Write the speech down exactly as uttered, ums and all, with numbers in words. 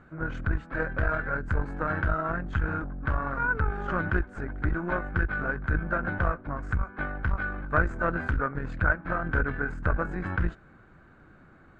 Mir spricht der Ehrgeiz aus deiner Einschip, Mann. Schon witzig, wie du auf Mitleid in deinem Park machst. Weißt alles über mich, kein Plan, wer du bist, aber siehst mich